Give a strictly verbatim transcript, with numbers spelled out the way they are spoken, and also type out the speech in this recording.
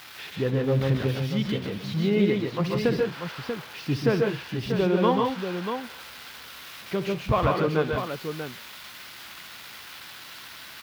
Il y avait un entraîneur physique, il y avait un kiné, il y avait... moi j'étais seul, moi j'étais seul, j'étais seul, mais finalement, quand tu parles à toi-même,